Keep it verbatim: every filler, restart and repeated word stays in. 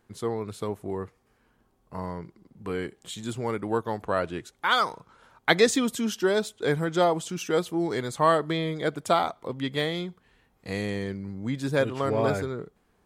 and so on and so forth. Um, but she just wanted to work on projects. I don't. I guess she was too stressed, and her job was too stressful, and it's hard being at the top of your game. And we just had Which to learn why? a lesson.